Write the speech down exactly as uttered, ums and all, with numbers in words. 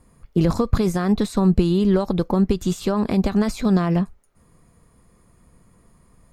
Il représente son pays lors de compétitions internationales.